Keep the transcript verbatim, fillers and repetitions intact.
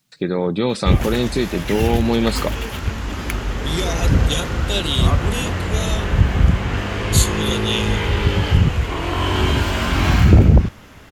ですけど、りょうさん、これについてどう思いますか？いや、やっぱり、俺が、そうだね。